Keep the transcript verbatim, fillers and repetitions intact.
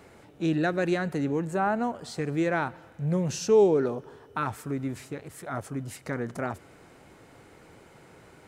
E la variante di Bolzano servirà non solo a fluidificare il traffico,